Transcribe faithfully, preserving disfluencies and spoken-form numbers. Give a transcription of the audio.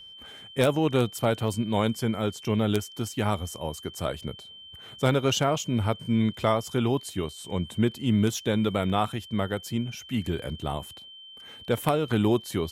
Er wurde zweitausendneunzehn als Journalist des Jahres ausgezeichnet. Seine Recherchen hatten Klaas Relotius und mit ihm Missstände beim Nachrichtenmagazin Spiegel entlarvt. Der Fall Relotius